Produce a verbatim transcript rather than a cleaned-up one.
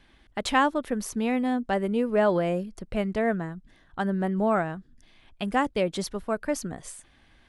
I traveled from Smyrna by the new railway to Panderma on the Marmora, and got there just before Christmas.